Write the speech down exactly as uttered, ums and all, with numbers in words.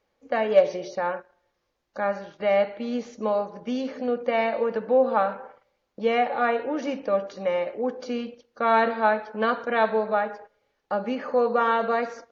Ježíša. Každé písmo vdýchnuté od Boha je aj užitočné učiť, karhať, napravovať a vychovávať